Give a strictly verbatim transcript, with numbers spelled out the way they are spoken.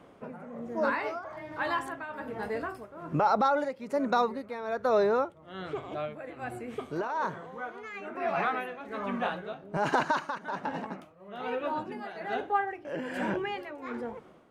भाइ अहिले आसा बाबा खिच्न दे ल फोटो बा बाबुले त खिच्छ नि बाबुकै क्यामेरा त हो यो ल मामाले कस्तो चिम्टा हान्छ मामाले कस्तो चिम्टा हान्छ